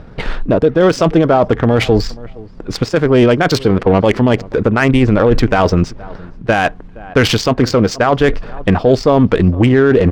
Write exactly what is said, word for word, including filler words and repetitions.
No, th there was something about the commercials, specifically, like, not just in the Pokemon, but like from like the nineties and the early two thousands, that there's just something so nostalgic and wholesome, but and weird and